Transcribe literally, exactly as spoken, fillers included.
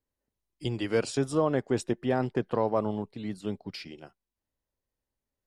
In diverse zone queste piante trovano un utilizzo in cucina.